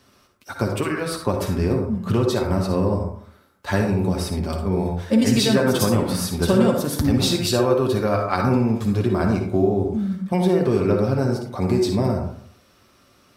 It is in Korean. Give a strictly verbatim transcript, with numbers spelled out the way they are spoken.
약간 쫄렸을 것 같은데요. 음. 그러지 않아서 다행인 것 같습니다. 뭐 엠비씨 기자는 전혀 없었습니다. 전혀 없었습니다. 엠비씨 기자와도 제가 아는 분들이 많이 있고 음. 평소에도 연락을 하는 관계지만